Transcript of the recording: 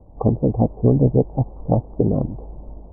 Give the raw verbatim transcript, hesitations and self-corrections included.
Konzentration der Wirtschaftskraft genannt.